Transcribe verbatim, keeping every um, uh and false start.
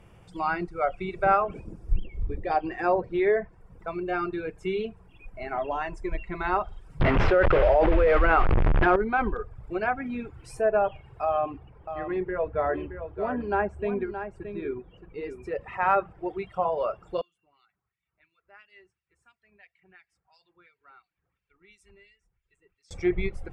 line to our feed valve. We've got an L here coming down to a T, and our line's going to come out and circle all the way around. Now remember, whenever you set up um, your rain barrel garden, barrel garden, one nice thing, one to, nice to, thing do to is do is to have what we call a closed line. And what that is, is something that connects all the way around. The reason is, is it distributes the